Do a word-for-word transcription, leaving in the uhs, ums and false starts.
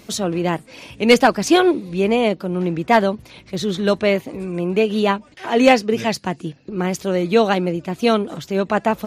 a olvidar. En esta ocasión viene con un invitado, Jesús López Mindeguía, alias Brijas Pati, maestro de yoga y meditación, osteópata,